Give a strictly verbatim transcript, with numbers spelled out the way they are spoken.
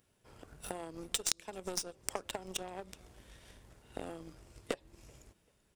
um, just kind of as a part-time job. Um,